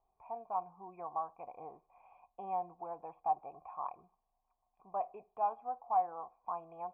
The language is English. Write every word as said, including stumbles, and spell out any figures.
depends on who your market is and where they're spending time. But it does require financial